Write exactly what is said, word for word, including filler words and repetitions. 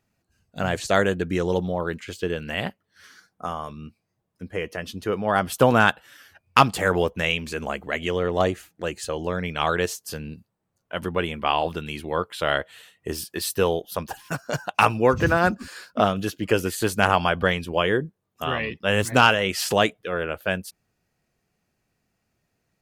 And I've started to be a little more interested in that um, and pay attention to it more. I'm still not, I'm terrible with names in like regular life. Like, so learning artists and everybody involved in these works are, is, is still something I'm working on um, just because it's just not how my brain's wired. Um, right. And it's right. not a slight or an offense